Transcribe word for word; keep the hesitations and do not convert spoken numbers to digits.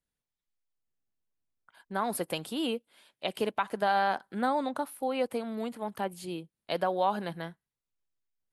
Não, você tem que ir. É aquele parque da. Não, nunca fui, eu tenho muita vontade de ir. É da Warner, né?